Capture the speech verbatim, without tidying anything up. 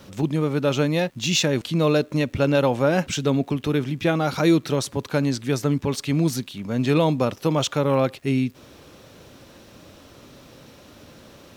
Dwudniowe wydarzenie. Dzisiaj kino letnie, plenerowe przy Domu Kultury w Lipianach, a jutro spotkanie z gwiazdami polskiej muzyki. Będzie Lombard, Tomasz Karolak i